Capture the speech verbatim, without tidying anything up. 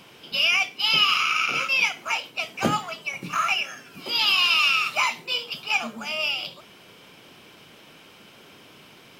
Yeah, yeah! You need a place to go when you're tired. Yeah! Just need to get away.